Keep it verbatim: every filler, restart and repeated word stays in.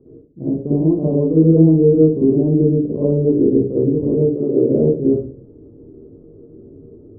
شما تقاضا دارم به را توضیح بدید که آیا به احساسی خودش را داده است یا